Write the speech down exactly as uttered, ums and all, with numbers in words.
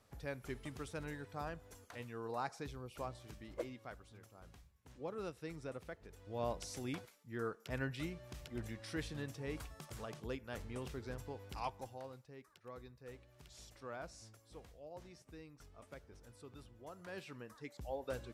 ten, fifteen percent of your time, and your relaxation response should be eighty-five percent of your time. What are the things that affect it? Well, sleep, your energy, your nutrition intake, like late night meals, for example, alcohol intake, drug intake, stress. So all these things affect this. And so this one measurement takes all of that into